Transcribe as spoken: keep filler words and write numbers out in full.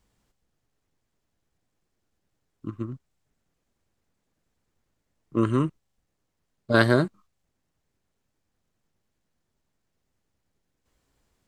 Hı hı. Hı hı. Aha.